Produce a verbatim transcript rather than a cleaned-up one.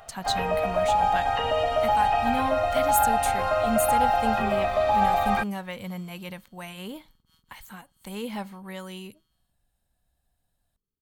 touching commercial, but I thought, you know, that is so true. Instead of thinking of, you know, thinking of it in a negative way, I thought they have really